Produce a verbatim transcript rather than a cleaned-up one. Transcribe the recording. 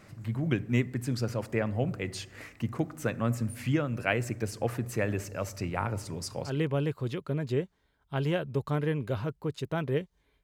gegoogelt, nee, beziehungsweise auf deren Homepage geguckt, seit neunzehnhundertvierunddreißig das offiziell das erste Jahreslos raus. Alle bale khojok kana je aliya dokan ren gahak ko chetan re